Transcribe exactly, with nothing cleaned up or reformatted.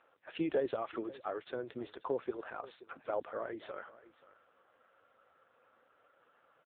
A few days afterwards, I returned to Mister Caulfield House at Valparaiso.